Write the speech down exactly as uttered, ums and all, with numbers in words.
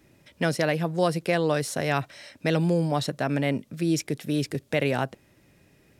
Ne on siellä ihan vuosikelloissa ja meillä on muun muassa tämmöinen viisikymmentä viisikymmentä periaate.